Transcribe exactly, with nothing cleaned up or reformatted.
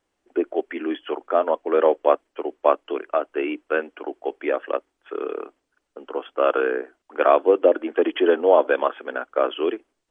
de copii lui Țurcanu. Acolo erau patru paturi A T I pentru copii aflați într-o stare gravă, dar din fericire nu avem asemenea cazuri.